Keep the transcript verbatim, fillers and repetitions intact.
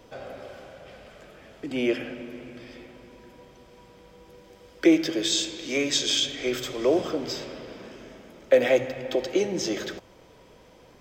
Meneer, Petrus Jezus heeft verloochend en hij tot inzicht komt.